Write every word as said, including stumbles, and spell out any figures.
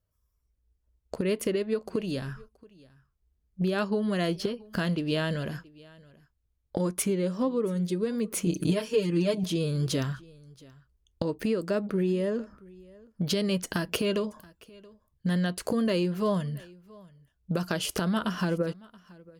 kureetera ebyokurya byahumura gye kandi byanura. Otiireho oburungi bw'emiti y'aheeru ya Jinja, Opio Gabriel, Janet Akelo na Natukunda Yvonne bakashutama aha rubaju